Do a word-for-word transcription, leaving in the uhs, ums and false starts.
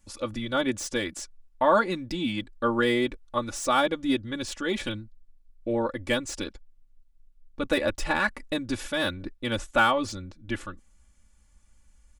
of the United States are indeed arrayed on the side of the administration or against it, but they attack and defend in a thousand different ways.